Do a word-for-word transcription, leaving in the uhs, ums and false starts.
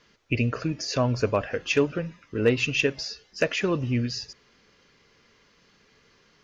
It includes songs about her children, relationships, sexual abuse.